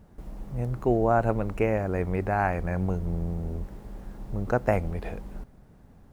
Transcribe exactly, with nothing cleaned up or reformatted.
งั้นกูว่าถ้ามันแก้อะไรไม่ได้นะมึงมึงก็แต่งไปเถอะ